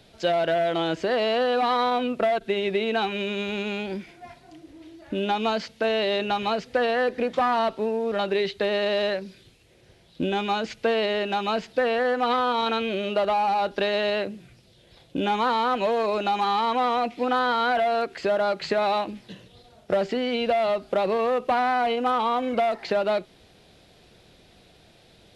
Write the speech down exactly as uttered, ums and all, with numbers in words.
चरण सेवां प्रतिदिनं नमस्ते नमस्ते कृपापूर्णदृष्टे नमस्ते नमस्ते महानन्ददात्रे नमामो नमामः पुनरक्ष रक्ष प्रसीद प्रभो पाहि मां दक्ष दक्ष।